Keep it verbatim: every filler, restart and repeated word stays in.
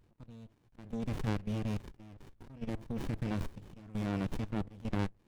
کنید و دور تربیه ریخته کل پوست پلاستیکی روی آنها را بگیرد